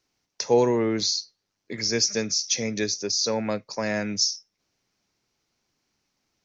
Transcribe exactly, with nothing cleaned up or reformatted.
Toru's existence changes the Soma clan's